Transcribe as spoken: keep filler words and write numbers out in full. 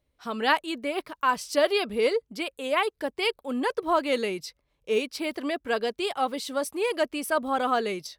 हमरा ई देखि आश्चर्य भेल जे एआई कतेक उन्नत भऽ गेल अछि। एहि क्षेत्रमे प्रगति अविश्वसनीय गतिसँ भऽ रहल अछि।